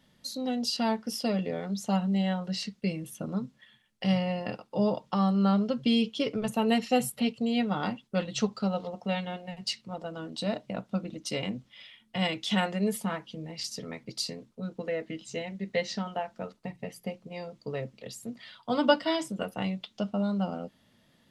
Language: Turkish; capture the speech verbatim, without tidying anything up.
Hani şarkı söylüyorum, sahneye alışık bir insanım. Ee, o anlamda bir iki mesela nefes tekniği var. Böyle çok kalabalıkların önüne çıkmadan önce yapabileceğin, e, kendini sakinleştirmek için uygulayabileceğin bir beş on dakikalık nefes tekniği uygulayabilirsin. Ona bakarsın zaten YouTube'da falan da var.